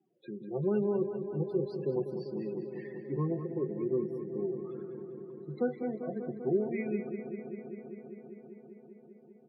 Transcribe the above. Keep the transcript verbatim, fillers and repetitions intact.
名前はもちろん知ってますし、いろんなところで見るんですけど、具体的にあれってどういう